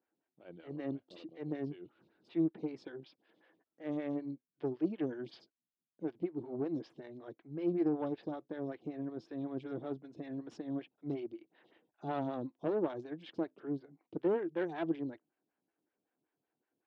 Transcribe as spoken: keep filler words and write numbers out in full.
I know, and I then thought t about and that then too. two pacers, and the leaders, or the people who win this thing, like, maybe their wife's out there, like, handing them a sandwich or their husband's handing them a sandwich, maybe. Um, otherwise, they're just, like, cruising, but they're they're averaging, like